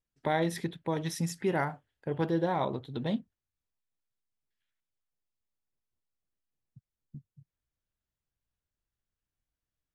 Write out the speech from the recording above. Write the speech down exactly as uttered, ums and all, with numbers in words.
Pais que tu pode se inspirar para poder dar aula, tudo bem?